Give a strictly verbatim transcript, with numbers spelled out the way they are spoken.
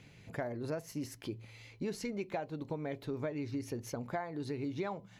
Carlos Assis. E o Sindicato do Comércio Varejista de São Carlos e região